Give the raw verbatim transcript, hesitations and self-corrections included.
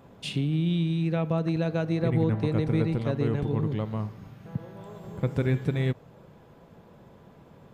கர்த்தர் எத்தனை